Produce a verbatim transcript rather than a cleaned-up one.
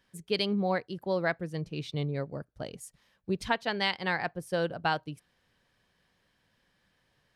is getting more equal representation in your workplace. We touch on that in our episode about the